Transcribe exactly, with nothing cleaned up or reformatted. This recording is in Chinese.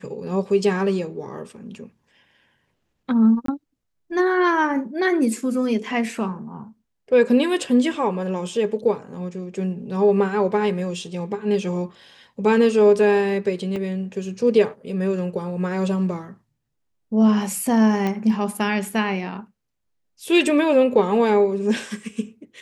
球，然后回家了也玩儿，反正就。嗯，那那你初中也太爽了。对，肯定因为成绩好嘛，老师也不管，然后就就，然后我妈我爸也没有时间，我爸那时候，我爸那时候在北京那边就是住点儿，也没有人管，我妈要上班儿，哇塞，你好凡尔赛呀！所以就没有人管我呀，我就